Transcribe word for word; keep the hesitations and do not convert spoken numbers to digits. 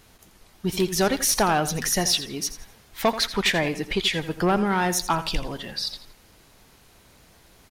With the exotic styles and accessories, Fox portrays a picture of a glamorized archaeologist.